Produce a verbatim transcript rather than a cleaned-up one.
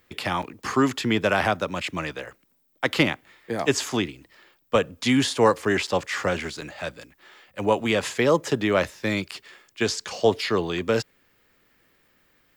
account, prove to me that I have that much money there. I can't. Yeah. It's fleeting. But do store up for yourself treasures in heaven. And what we have failed to do, I think, just culturally, but